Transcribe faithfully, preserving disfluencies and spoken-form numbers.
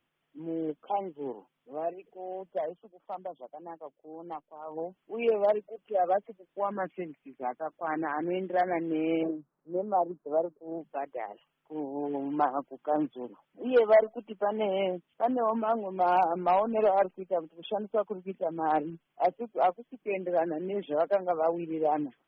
mukanzuru vari kuti haisi kufamba zvakanaka kuona kwavo, uye vari kuti havasi kupuwa maservices akakwana anoenderana nemari dzavari kubhadhara kukanzuru. Uye vari kuti pane panewo mamwe maonero ari kuita kuti kushandiswa kuri kuita mari asi hakusi kuenderana nezvavakanga vawirirana.